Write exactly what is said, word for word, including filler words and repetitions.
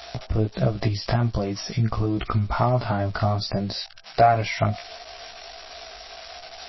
output of these templates include compile time constants, data structure,